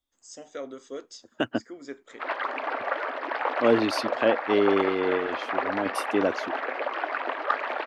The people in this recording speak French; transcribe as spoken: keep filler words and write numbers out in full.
sans faire de faute. Est-ce que vous êtes prêts? Ouais, je suis prêt et je suis vraiment excité là-dessus.